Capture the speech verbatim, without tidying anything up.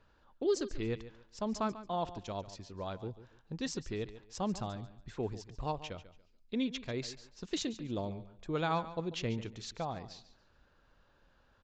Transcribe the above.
always appeared sometime after Jarvis's arrival and disappeared sometime before his departure, in each case sufficiently long to allow of a change of disguise.